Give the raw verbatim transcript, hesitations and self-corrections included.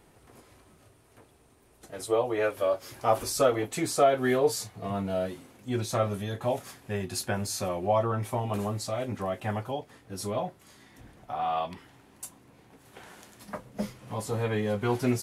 as well. We have uh, off the side, we have two side reels on uh, either side of the vehicle. They dispense uh, water and foam on one side and dry chemical as well. Um, also have a uh, built-in